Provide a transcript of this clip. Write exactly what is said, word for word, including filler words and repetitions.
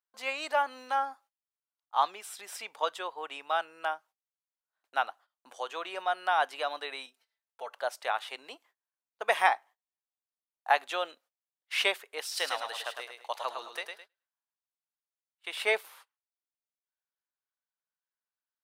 যেই রান্না, আমি শ্রী শ্রী ভজ হরি মান্না। না না, ভজরিয়ে মান্না আজকে আমাদের এই পডকাস্টে আসেননি, তবে হ্যাঁ একজন শেফ এসছেন আমাদের সাথে কথা বলতে। সে শেফ